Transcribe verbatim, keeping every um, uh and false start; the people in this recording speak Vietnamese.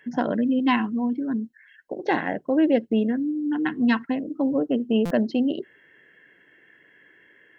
sợ nó như nào thôi, chứ còn cũng chả có cái việc gì nó nó nặng nhọc hay cũng không có việc gì cần suy nghĩ.